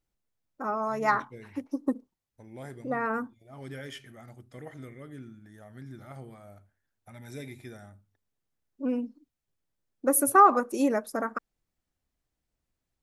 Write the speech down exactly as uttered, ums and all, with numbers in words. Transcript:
اه عامل يا. شاي. والله بموت لا. فيها. القهوة دي عشق بقى، أنا كنت أروح للراجل يعمل لي القهوة على مزاجي كده يعني. مم. بس صعبة تقيلة بصراحة.